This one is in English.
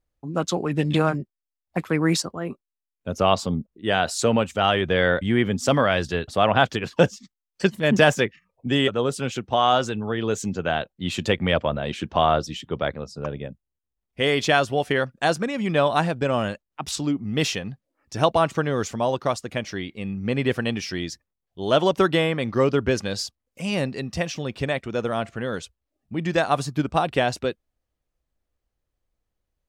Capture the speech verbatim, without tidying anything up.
That's what we've been doing actually recently. That's awesome. Yeah, so much value there. You even summarized it, so I don't have to. It's fantastic. The the listener should pause and re-listen to that. You should take me up on that. You should pause. You should go back and listen to that again. Hey, Chaz Wolfe here. As many of you know, I have been on an absolute mission to help entrepreneurs from all across the country in many different industries level up their game and grow their business and intentionally connect with other entrepreneurs. We do that obviously through the podcast, but